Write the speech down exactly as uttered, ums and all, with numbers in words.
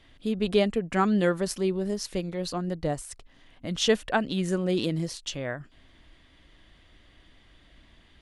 He began to drum nervously with his fingers on the desk and shift uneasily in his chair.